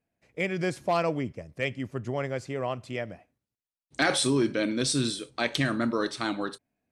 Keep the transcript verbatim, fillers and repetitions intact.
into this final weekend. Thank you for joining us here on T M A. Absolutely, Ben. This is, I can't remember a time where it's